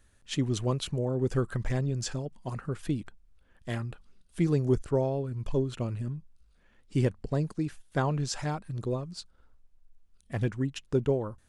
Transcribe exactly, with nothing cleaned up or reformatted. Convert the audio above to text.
She was once more, with her companion's help, on her feet, and, feeling withdrawal imposed on him, he had blankly found his hat and gloves, and had reached the door,